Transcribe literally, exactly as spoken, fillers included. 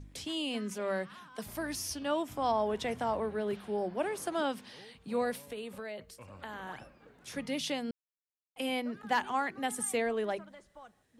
teens or the first snowfall, which I thought were really cool. What are some of your favorite uh, traditions in that aren't necessarily like